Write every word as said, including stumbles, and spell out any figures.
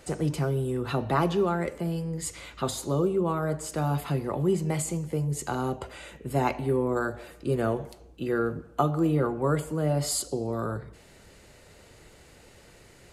constantly telling you how bad you are at things, how slow you are at stuff, how you're always messing things up, that you're, you know, you're ugly or worthless, or